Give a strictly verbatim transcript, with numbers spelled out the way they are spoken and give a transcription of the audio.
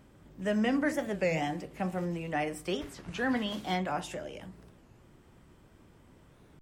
The members of the band come from the United States, Germany, and Australia.